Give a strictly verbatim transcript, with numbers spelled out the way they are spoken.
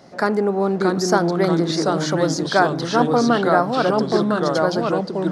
kandi n'ubundi usanzwe urengeje ubushobozi bwabyo. Jean Paul Maniraho aratubwira ikibazo